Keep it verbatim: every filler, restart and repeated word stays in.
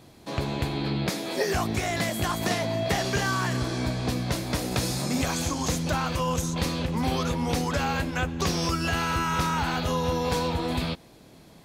Lo que les hace temblar y asustados murmuran a tu lado.